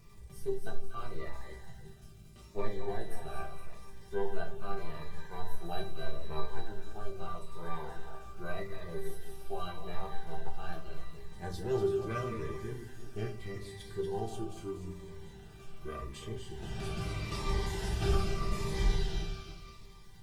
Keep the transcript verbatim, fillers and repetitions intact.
Six at Pontiac. When he writes that, drove that Pontiac across Lightning at about one hundred twenty miles per hour, dragging his flying down on the highway. As well as ground breaking, that test could also prove ground stations.